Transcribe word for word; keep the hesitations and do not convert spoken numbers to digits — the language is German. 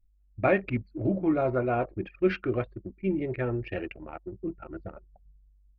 Bald gibt's Rucola-Salat mit frisch gerösteten Pinienkernen, Cherrytomaten und Parmesan.